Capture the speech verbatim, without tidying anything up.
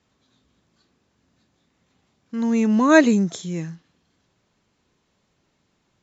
ну и маленькие